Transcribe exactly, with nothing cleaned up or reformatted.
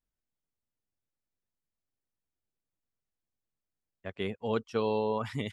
Ya que es ocho